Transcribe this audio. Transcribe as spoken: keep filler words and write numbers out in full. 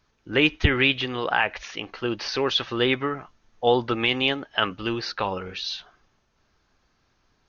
Later regional acts include Source of Labour, Old Dominion and Blue Scholars.